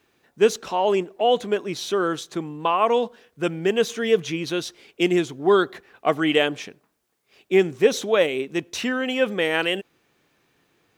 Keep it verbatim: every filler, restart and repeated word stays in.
This calling ultimately serves to model the ministry of Jesus in his work of redemption. In this way, the tyranny of man and